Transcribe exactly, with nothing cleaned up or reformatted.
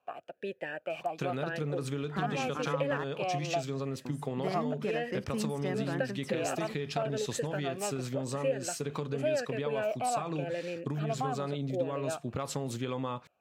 että pitää tehdä trener, jotain. Trener z wieloletnim doświadczeniem, oczywiście związany z piłką nożną. Pracował między innymi w G K S Tychy, Czarny Sosnowiec, związany z rekordem Bielsko-Biała w futsalu, również związany indywidualną współpracą z wieloma